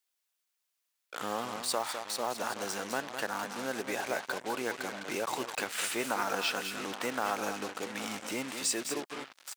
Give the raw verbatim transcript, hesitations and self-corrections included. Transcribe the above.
اه صح صح، ده احنا زمان كان عندنا اللي بيحلق كابوريا كان بياخد كفين على شلوتين على لوكميتين في صدره.